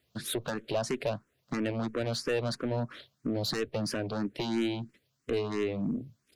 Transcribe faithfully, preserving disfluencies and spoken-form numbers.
súper clásica, tiene muy buenos temas como, no sé, Pensando en ti, eh,